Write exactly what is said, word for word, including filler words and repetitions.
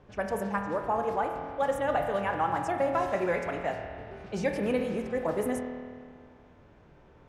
Rentals impact your quality of life? Let us know by filling out an online survey by February twenty-fifth. Is your community, youth group, or business